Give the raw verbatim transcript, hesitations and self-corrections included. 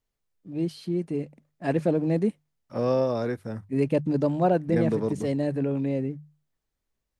بالشيتي. عارفها الأغنية دي؟ اه عارفها. دي كانت مدمرة الدنيا جامدة في برضه. التسعينات الأغنية دي.